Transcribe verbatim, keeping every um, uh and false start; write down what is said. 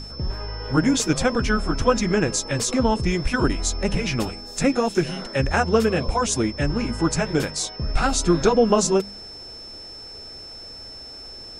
Reduce the temperature for twenty minutes and skim off the impurities occasionally. Take off the heat and add lemon and parsley and leave for ten minutes. Pass through double muslin.